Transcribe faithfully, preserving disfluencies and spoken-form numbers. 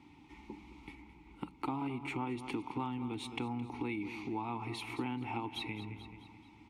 A guy tries to climb a stone cliff while his friend helps him.